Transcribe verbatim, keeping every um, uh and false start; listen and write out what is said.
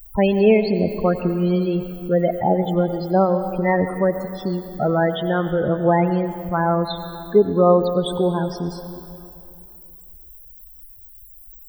Pioneers in a poor community where the average wealth is low cannot afford to keep a large number of wagons, plows, good roads, or schoolhouses.